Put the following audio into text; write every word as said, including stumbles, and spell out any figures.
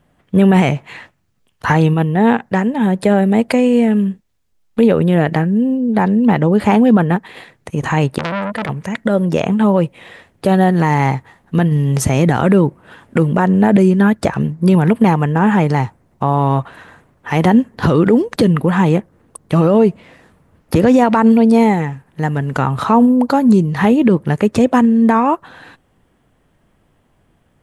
Nhưng mà thầy mình á đánh hả, chơi mấy cái um, ví dụ như là đánh đánh mà đối kháng với mình á, thì thầy chỉ có những cái động tác đơn giản thôi, cho nên là mình sẽ đỡ được. Đường banh nó đi nó chậm, nhưng mà lúc nào mình nói thầy là ồ, hãy đánh thử đúng trình của thầy á, trời ơi, chỉ có giao banh thôi nha là mình còn không có nhìn thấy được là cái trái banh đó.